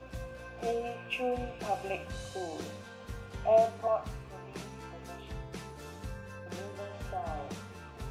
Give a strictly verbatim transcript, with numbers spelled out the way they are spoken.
Seichun Public School, Airport Police Station, Riverside.